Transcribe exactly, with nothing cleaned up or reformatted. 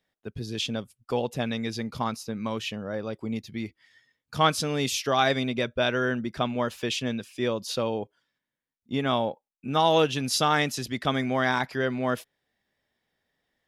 the position of goaltending is in constant motion, right? Like we need to be constantly striving to get better and become more efficient in the field. So, you know, knowledge and science is becoming more accurate, more